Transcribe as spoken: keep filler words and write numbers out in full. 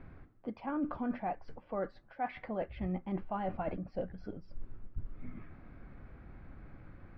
The town contracts for its trash collection and firefighting services.